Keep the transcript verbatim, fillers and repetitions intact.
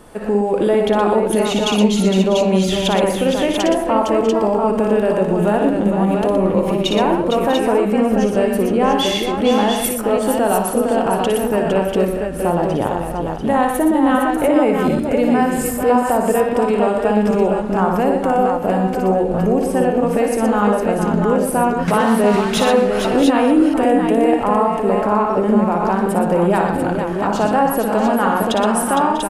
Cu legea optzeci și cinci din două mii șaisprezece a apărut o hotărâre de guvern în monitorul oficial. Profesorii din județul Iași primesc o sută la sută aceste drepturi salariale. De asemenea, elevii primesc plata drepturilor pentru navetă, pentru bursele profesionale, pentru bursa, bani de liceu, înainte de a pleca în vacanța de iarnă. Așadar, săptămâna aceasta